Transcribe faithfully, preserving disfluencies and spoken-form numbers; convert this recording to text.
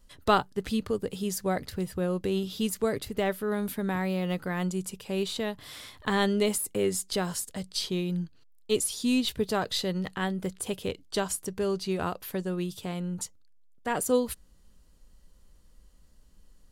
but the people that he's worked with will be. He's worked with everyone from Ariana Grande to Kesha, and this is just a tune. It's huge production and the ticket just to build you up for the weekend. That's all.